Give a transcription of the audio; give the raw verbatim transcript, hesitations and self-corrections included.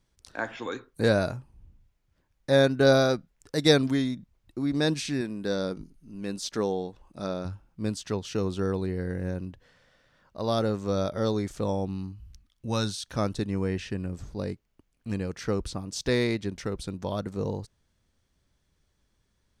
actually. Yeah. And uh, again, we we mentioned uh, minstrel uh, minstrel shows earlier, and a lot of uh, early film was continuation of, like, you know, tropes on stage and tropes in vaudeville.